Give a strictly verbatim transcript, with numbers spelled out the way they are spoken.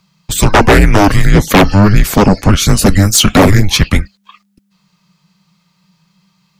So Dubai in early February for operations against Italian shipping.